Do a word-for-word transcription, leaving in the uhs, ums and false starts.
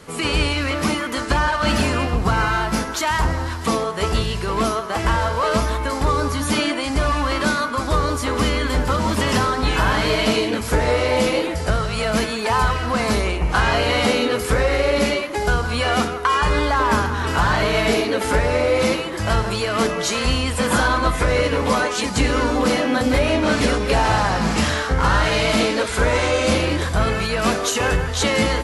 Fear it will devour you. Watch out for the ego of the hour. The ones who say they know it all, the ones who will impose it on you. I ain't afraid of your Yahweh. I ain't afraid of your Allah. I ain't afraid of your Jesus. I'm afraid of what you do in the name of your God. I ain't afraid of your churches.